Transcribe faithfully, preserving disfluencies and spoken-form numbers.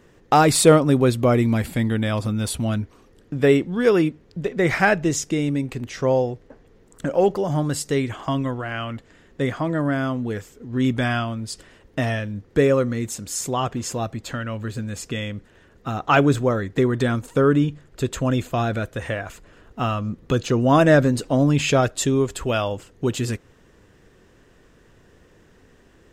I certainly was biting my fingernails on this one. They really, they, they had this game in control. And Oklahoma State hung around. They hung around with rebounds, and Baylor made some sloppy, sloppy turnovers in this game. Uh, I was worried. They were down thirty to twenty-five at the half. Um, but Jawan Evans only shot two of twelve, which is a